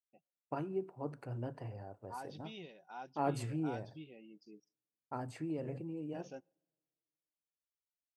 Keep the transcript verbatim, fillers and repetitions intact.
भाई ये बहुत गलत है यार वैसे आज ना। भी है, आज भी आज है, भी है। आज भी है ये चीज। आज भी है, लेकिन ये यार ऐसा